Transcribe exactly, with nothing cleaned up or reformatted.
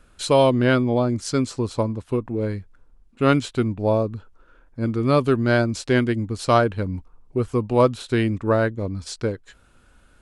saw a man lying senseless on the footway, drenched in blood, and another man standing beside him with a blood-stained rag on a stick.